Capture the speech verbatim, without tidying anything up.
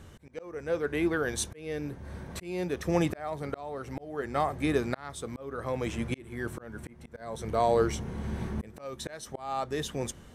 You can go to another dealer and spend ten to twenty thousand dollars more and not get as nice a motorhome as you get here for under fifty thousand dollars. And folks, that's why this one's